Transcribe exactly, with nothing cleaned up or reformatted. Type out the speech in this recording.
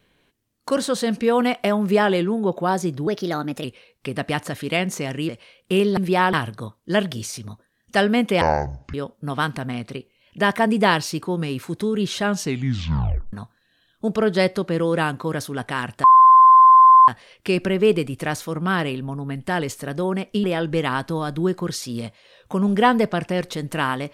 Corso Sempione è un viale lungo quasi due chilometri che da Piazza Firenze arriva e un viale largo, larghissimo, talmente ampio, novanta metri, da candidarsi come i futuri Champs-Élysées. Un progetto per ora ancora sulla carta, che prevede di trasformare il monumentale stradone in alberato a due corsie, con un grande parterre centrale